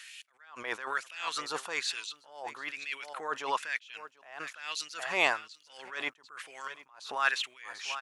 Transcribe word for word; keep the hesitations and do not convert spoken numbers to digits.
Around me there were thousands of faces, all greeting me with cordial affection, and thousands of hands, all ready to perform my slightest wish.